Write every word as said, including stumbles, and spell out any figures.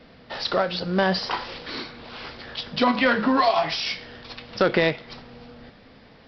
This garage is a mess. Junkyard garage! It's okay.